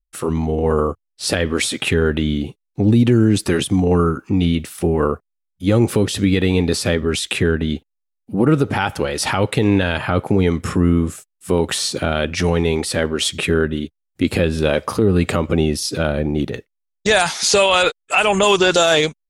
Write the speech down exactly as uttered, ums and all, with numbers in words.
for more cybersecurity leaders. There's more need for young folks to be getting into cybersecurity. What are the pathways? How can uh, how can we improve folks uh, joining cybersecurity? Because uh, clearly companies uh, need it. Yeah, so uh, I don't know that I